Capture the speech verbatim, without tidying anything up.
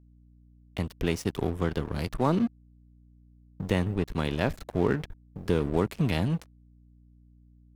and place it over the right one. Then with my left cord, the working end,